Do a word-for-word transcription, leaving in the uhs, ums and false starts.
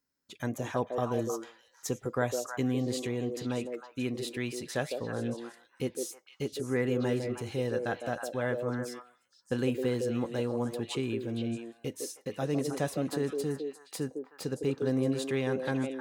and to help others to progress in the industry and to make the industry successful. And it's it's really amazing to hear that, that that's where everyone's belief is and what they all want to achieve. And it's it, I think it's a testament to, to, to, to the people in the industry and, and